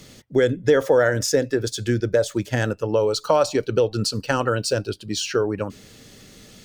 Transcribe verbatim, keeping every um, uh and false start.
when therefore our incentive is to do the best we can at the lowest cost. You have to build in some counter incentives to be sure we don't